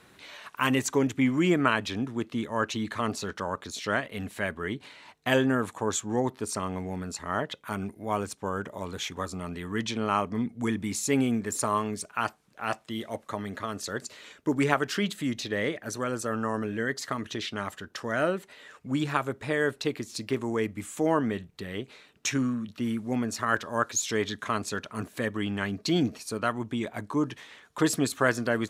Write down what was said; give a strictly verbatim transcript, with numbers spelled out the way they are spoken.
And it's going to be reimagined with the R T E Concert Orchestra in February. Eleanor, of course, wrote the song A Woman's Heart, and Wallis Bird, although she wasn't on the original album, will be singing the songs at at the upcoming concerts. But we have a treat for you today, as well as our normal lyrics competition after twelve. We have a pair of tickets to give away before midday to the Woman's Heart orchestrated concert on February nineteenth. So that would be a good Christmas present, I would